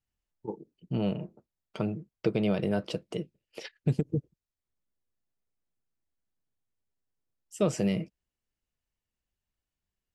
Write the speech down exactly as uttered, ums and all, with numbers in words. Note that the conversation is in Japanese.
もう、監督にまでなっちゃって。そうですね。